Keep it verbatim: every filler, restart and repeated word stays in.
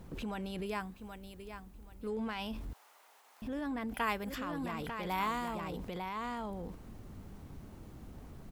พิมพ์วันนี้หรือยังพิมพ์วันนี้หรือยังรู้ไหมเรื่องนั้นกลายเป็นข่าวใหญ่ไปแล้วใหญ่ไปแล้ว